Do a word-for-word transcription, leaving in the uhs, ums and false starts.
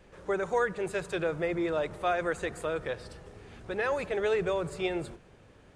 where the horde consisted of maybe like five or six locusts. But now we can really build scenes